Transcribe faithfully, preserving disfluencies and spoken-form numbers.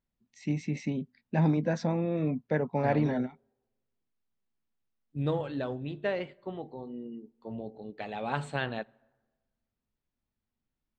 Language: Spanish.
Sí, sí, sí. Las humitas son, pero con Ah, harina, ¿no? no, la humita es como con, como con calabaza, na-